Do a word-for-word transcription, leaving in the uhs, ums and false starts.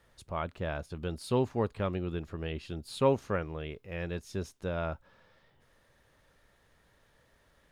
This podcast have been so forthcoming with information, so friendly, and it's just uh,